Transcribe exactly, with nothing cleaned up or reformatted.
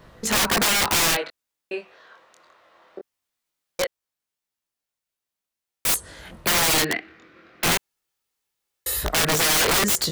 talk about identity and our desire is to